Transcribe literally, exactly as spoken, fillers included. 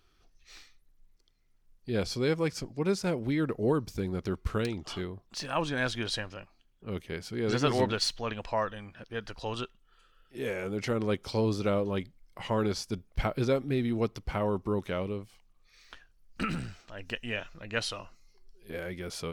Yeah, so they have like some. What is that weird orb thing that they're praying to? See, I was going to ask you the same thing. Okay, so yeah, is that orb that's splitting apart and they had to close it? Yeah, and they're trying to like close it out, like harness the. Po- is that maybe what the power broke out of? I get, yeah, I guess so. Yeah, I guess so.